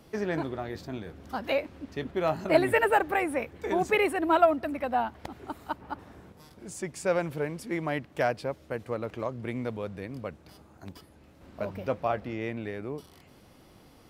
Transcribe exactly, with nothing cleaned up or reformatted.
ఎందుకు నాకు ఇష్టం లేదు. అదే చెప్పిరా తెలిసిన సర్ప్రైజే. ఊపిరి సినిమాలో ఉంటుంది కదా. Six seven friends we might catch up at twelve o'clock, bring the birthday in, but అంతే పెద్ద పార్టీ ఏం లేదు.